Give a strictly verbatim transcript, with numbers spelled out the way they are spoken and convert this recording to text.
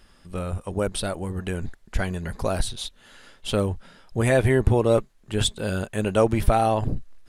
the, a website where we're doing training or classes. So we have here pulled up just uh, an Adobe file.